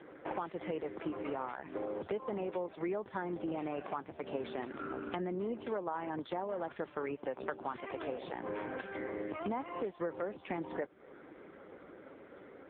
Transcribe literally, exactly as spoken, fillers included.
Quantitative P C R. This enables real-time D N A quantification and the need to rely on gel electrophoresis for quantification. Next is reverse transcription.